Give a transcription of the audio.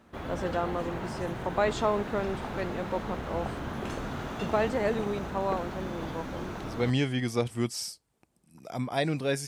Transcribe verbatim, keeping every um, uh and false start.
dass ihr da mal so ein bisschen vorbeischauen könnt, wenn ihr Bock habt auf geballte Halloween-Power und Halloween-Woche. Also bei mir, wie gesagt, wird es am einunddreißigsten